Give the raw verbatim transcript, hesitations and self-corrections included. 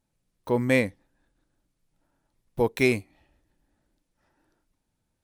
Con me. Poiché.